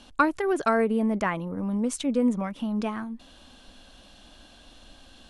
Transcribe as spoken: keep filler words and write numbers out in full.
Arthur was already in the dining room when Mister Dinsmore came down.